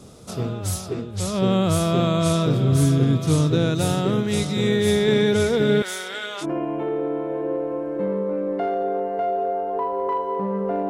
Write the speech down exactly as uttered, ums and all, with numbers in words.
از روی تو دلم میگیره